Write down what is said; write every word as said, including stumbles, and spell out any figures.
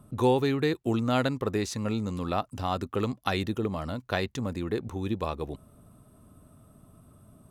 ഗോവയുടെ ഉൾനാടൻ പ്രദേശങ്ങളിൽ നിന്നുള്ള ധാതുക്കളും അയിരുകളുമാണ് കയറ്റുമതിയുടെ ഭൂരിഭാഗവും.